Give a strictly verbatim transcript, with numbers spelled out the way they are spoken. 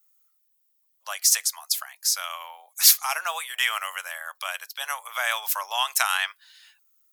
like six months, Frank. So I don't know what you're doing over there, but it's been available for a long time.